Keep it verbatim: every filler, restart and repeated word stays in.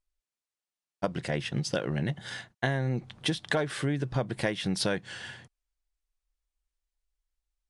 publications that are in it, and just go through the publication. So